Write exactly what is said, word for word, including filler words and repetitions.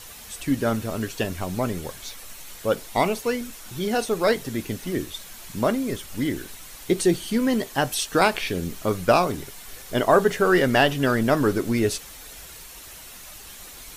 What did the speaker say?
is too dumb to understand how money works. But honestly, he has a right to be confused. Money is weird. It's a human abstraction of value, an arbitrary imaginary number that we as